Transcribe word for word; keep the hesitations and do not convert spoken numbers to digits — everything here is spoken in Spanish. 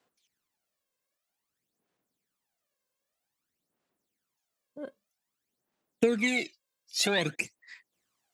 Turkey Schwerk.